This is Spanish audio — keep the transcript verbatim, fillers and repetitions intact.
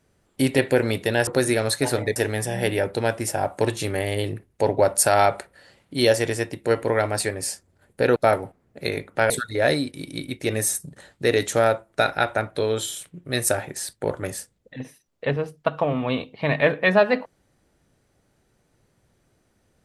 y te permiten, hacer, pues digamos que son de hacer mensajería automatizada por Gmail, por WhatsApp y hacer ese tipo de programaciones, pero pago. Eh, pagas mensualidad y, y- y tienes derecho a, ta- a tantos mensajes por mes. Es- eso está como muy... gene- es- Esas de